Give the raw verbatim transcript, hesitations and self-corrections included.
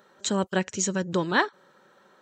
začala praktizovať doma.